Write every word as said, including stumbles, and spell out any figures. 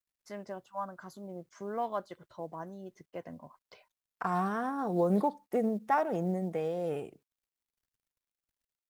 지금 제가 좋아하는 가수님이 불러 가지고 더 많이 듣게 된 것 같아요. 아 원곡은 따로 있는데